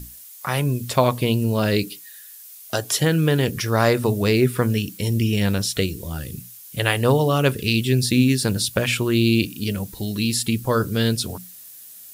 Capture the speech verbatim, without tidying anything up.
I'm talking like a ten minute drive away from the Indiana state line. And I know a lot of agencies, and especially, you know, police departments or